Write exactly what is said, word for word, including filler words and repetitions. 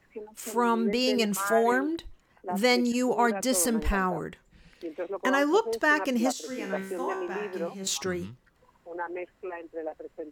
from being informed, then you are disempowered. And I looked back in history and I thought back in history.